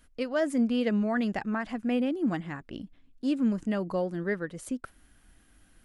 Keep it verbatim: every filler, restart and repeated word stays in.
It was indeed a morning that might have made anyone happy, even with no Golden River to seek.